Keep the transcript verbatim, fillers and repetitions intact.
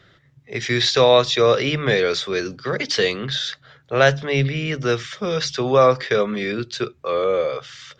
If you start your emails with "Greetings, let me be the first to welcome you to Earth".